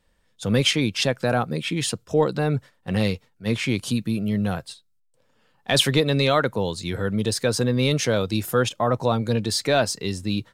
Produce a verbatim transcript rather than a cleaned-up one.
So make sure you check that out. Make sure you support them. And hey, make sure you keep eating your nuts. As for getting in the articles, you heard me discuss it in the intro. The first article I'm going to discuss is the